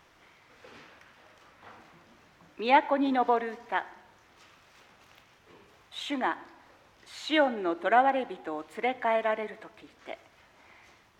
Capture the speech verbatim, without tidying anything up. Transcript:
都に昇る歌。主がシオンの囚われ人を連れ帰られると聞いて、